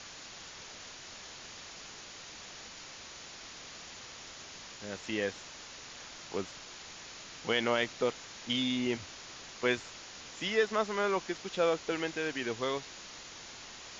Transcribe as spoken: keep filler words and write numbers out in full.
Así es. Pues bueno, Héctor. Y pues sí, es más o menos lo que he escuchado actualmente de videojuegos.